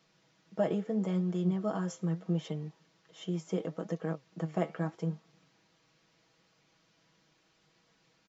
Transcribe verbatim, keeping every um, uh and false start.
but even then they never asked my permission, she said about the gra the fat grafting.